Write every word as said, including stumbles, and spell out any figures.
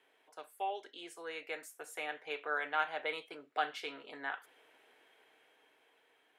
to fold easily against the sandpaper and not have anything bunching in that.